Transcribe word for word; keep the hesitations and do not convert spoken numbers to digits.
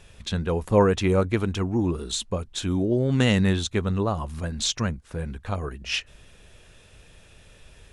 and authority are given to rulers, but to all men is given love and strength and courage.